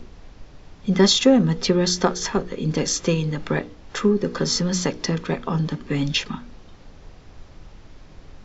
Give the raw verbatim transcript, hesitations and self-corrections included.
Industrial and material stocks helped the index stay in the black, though the consumer sector dragged on the benchmark.